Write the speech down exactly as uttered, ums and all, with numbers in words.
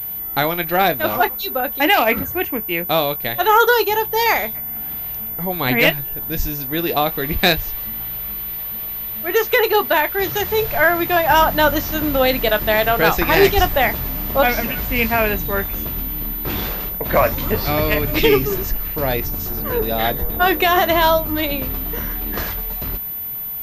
I want to drive, though. No, fuck you, Bucky. I know, I can switch with you. Oh, okay. How the hell do I get up there? Oh my Hurry god, up. This is really awkward, yes. We're just gonna go backwards, I think, or are we going, oh, no, this isn't the way to get up there, I don't Pressing know. How X. do you get up there? I'm, I'm just seeing how this works. Oh god. Oh, Jesus Christ, this is really odd. Oh god, help me.